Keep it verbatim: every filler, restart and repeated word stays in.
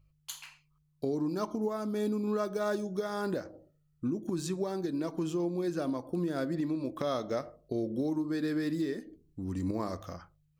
Olunaku lw'ameenunula ga Uganda lukuzibwa ng'ennaku z'omwezi amakumi abiri mu mukaaga ogw'olubereberye buli mwaka.